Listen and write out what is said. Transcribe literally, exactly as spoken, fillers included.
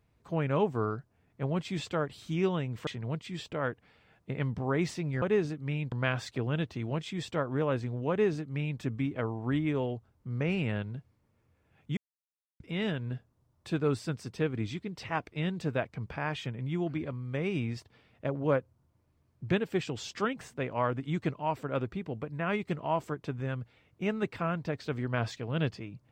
coin over, and once you start healing, once you start embracing your, what does it mean for masculinity? Once you start realizing what does it mean to be a real man, you tap in to those sensitivities. You can tap into that compassion, and you will be amazed at what beneficial strengths they are that you can offer to other people. But now you can offer it to them in the context of your masculinity.